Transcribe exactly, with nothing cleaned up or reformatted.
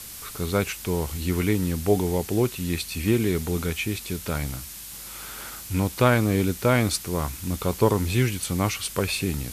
сказать, что явление Бога во плоти есть велие, благочестие, тайна. Но тайна или таинство, на котором зиждется наше спасение,